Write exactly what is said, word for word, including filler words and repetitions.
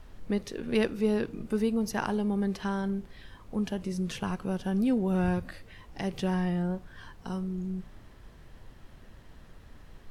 Mit, wir, wir bewegen uns ja alle momentan unter diesen Schlagwörtern New Work, Agile, ähm,